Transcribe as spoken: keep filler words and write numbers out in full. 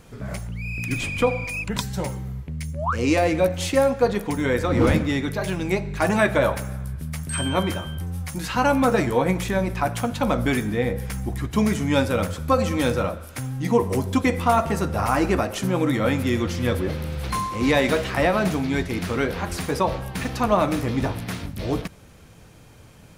육십 초? 백십 초. 에이아이가 취향까지 고려해서 여행 계획을 짜주는 게 가능할까요? 가능합니다. 근데 사람마다 여행 취향이 다 천차만별인데 뭐 교통이 중요한 사람, 숙박이 중요한 사람, 이걸 어떻게 파악해서 나에게 맞춤형으로 여행 계획을 주냐고요? 에이아이가 다양한 종류의 데이터를 학습해서 패턴화하면 됩니다. 어...